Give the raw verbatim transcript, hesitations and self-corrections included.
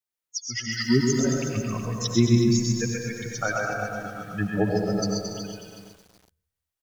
Zwischen Schulzeit und Arbeitsleben ist es der perfekte Zeitraum, um den Auslandsaufenthalt.